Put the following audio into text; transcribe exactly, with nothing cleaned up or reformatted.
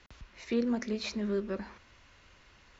фильм отличный выбор